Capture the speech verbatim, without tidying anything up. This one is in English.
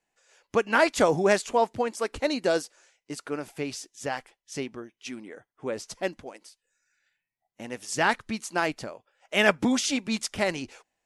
But Naito, who has twelve points like Kenny does, is going to face Zack Sabre Junior, who has ten points. And if Zack beats Naito and Ibushi beats Kenny,